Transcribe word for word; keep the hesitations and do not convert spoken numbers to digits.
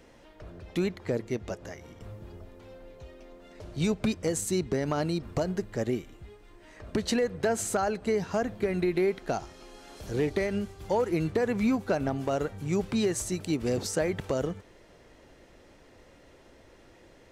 Tweet करके बताइए। UPSC बेईमानी बंद करे। पिछले दस साल के हर कैंडिडेट का रिटन और इंटरव्यू का नंबर यूपीएससी की वेबसाइट पर